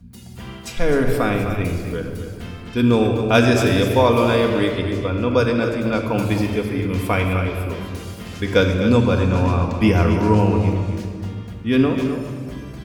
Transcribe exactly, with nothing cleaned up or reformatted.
Terrifying things, brother. To know, as you say, you fall down and you break it, but nobody not even come visit you to even find out your flow. Because nobody know how to be around you. You know?